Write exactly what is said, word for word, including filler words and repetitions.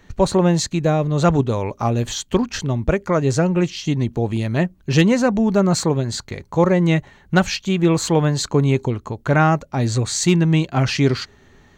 Po slovensky dávno zabudol, ale v stručnom preklade z angličtiny povieme, že nezabúda na slovenské korene, navštívil Slovensko niekoľkokrát aj so synmi a širš.